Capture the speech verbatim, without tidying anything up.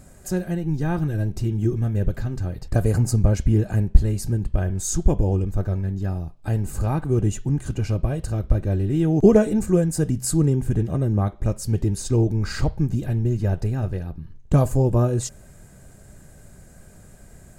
Seit einigen Jahren erlangt T M U immer mehr Bekanntheit. Da wären zum Beispiel ein Placement beim Super Bowl im vergangenen Jahr, ein fragwürdig unkritischer Beitrag bei Galileo oder Influencer, die zunehmend für den Online-Marktplatz mit dem Slogan "Shoppen wie ein Milliardär" werben. Davor war es